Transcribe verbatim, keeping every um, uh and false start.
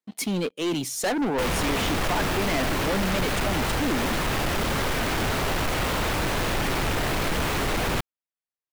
nineteen eighty-seven World Series, she clocked in at one minute twenty-two.